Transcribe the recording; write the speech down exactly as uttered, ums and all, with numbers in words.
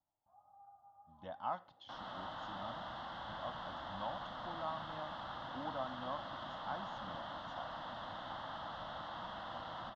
Der Arktische Ozean wird auch als Nordpolarmeer oder Nördliches Eismeer bezeichnet.